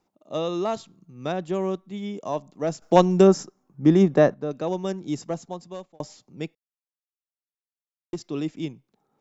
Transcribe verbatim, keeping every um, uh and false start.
A large majority of respondents believe that the government is responsible for making to live in.